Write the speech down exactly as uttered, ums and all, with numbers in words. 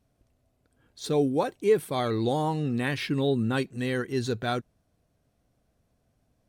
So what if our long national nightmare is about